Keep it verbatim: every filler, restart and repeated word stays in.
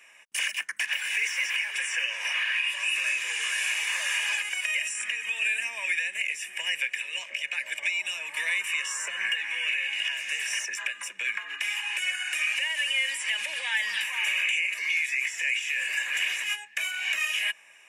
This is Capital. Yes, good morning. How are we then? It is five o'clock. You're back with me, Niall Gray, for your Sunday morning, and this is Spencer Boone. Birmingham's number one hit music station.